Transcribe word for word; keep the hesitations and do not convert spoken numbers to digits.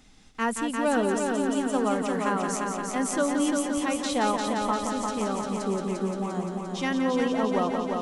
As he grows, he needs a larger house, and so leaves the tight shell and pops his tail into a bigger one, generally a whelp.